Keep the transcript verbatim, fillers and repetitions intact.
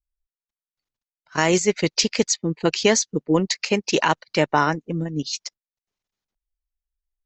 Preise für Tickets vom Verkehrsverbund kennt die Ab der Bahn immer nicht.